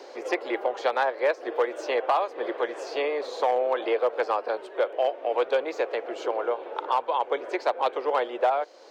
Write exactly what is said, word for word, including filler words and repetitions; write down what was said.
politique, les fonctionnaires restent, les politiciens passent, mais les politiciens sont les représentants du peuple. On, on va donner cette impulsion-là. En, en politique, ça prend toujours un leader.